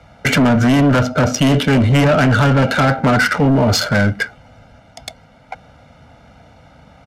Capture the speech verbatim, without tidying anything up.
Ich möchte mal sehen, was passiert, wenn hier ein halber Tag mal Strom ausfällt.